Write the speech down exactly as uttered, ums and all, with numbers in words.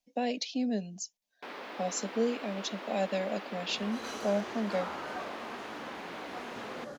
bite humans, possibly out of either aggression or hunger.